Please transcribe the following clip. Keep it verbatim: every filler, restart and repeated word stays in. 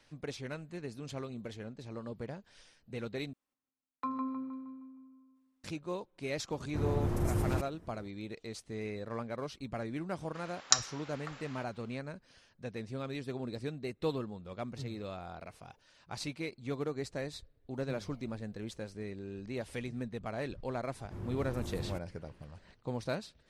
Impresionante, desde un salón impresionante, Salón Ópera, del Hotel México, que ha escogido Rafa Nadal para vivir este Roland Garros y para vivir una jornada absolutamente maratoniana de atención a medios de comunicación de todo el mundo que han perseguido a Rafa. Así que yo creo que esta es una de las últimas entrevistas del día, felizmente para él. Hola Rafa, muy buenas noches. Buenas, ¿qué tal, Juanma? ¿Cómo estás?